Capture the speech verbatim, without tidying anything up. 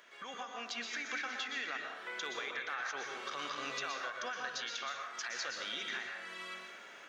芦花公鸡飞不上去了，就围着大树哼哼叫着转了几圈才算离开。